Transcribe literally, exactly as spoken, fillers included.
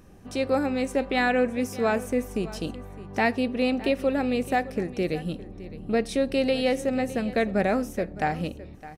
बच्चे को हमेशा प्यार और विश्वास से सींचें ताकि प्रेम के फूल हमेशा खिलते रहें। बच्चों के लिए यह समय संकट भरा हो सकता है।